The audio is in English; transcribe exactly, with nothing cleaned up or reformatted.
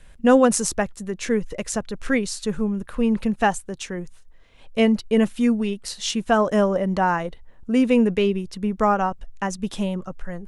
No one suspected the truth except a priest to whom the queen confessed the truth, and in a few weeks she fell ill and died, leaving the baby to be brought up as became a prince.